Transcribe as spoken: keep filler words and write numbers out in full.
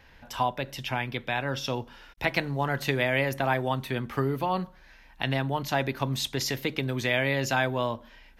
topic to try and get better. So picking one or two areas that I want to improve on. And then once I become specific in those areas, I will